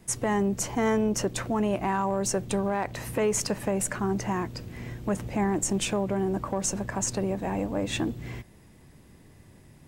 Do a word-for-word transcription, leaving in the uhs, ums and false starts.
Spend ten to twenty hours of direct face-to-face contact with parents and children in the course of a custody evaluation.